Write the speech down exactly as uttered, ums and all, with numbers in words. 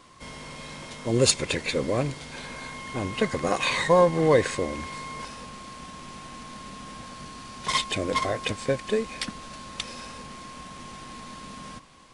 on this particular one. And look at that horrible waveform. Let's turn it back to fifty.